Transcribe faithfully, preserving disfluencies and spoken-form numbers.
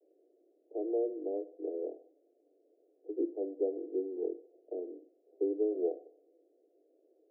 common marshmallow, Bukit Panjang Ring Road, and Faber Walk.